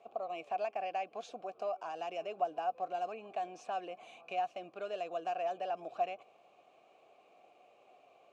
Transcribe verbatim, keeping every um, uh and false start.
Por organizar la carrera y, por supuesto, al área de igualdad por la labor incansable que hace en pro de la igualdad real de las mujeres.